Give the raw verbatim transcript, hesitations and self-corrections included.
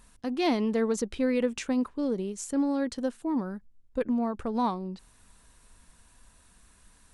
Again, there was a period of tranquility similar to the former, but more prolonged.